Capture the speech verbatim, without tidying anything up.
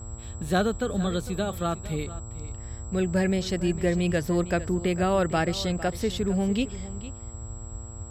ज्यादातर उम्र रसीदा अफराद थे। मुल्क भर में शदीद गर्मी का जोर कब टूटेगा और बारिशें कब से शुरू होंगी?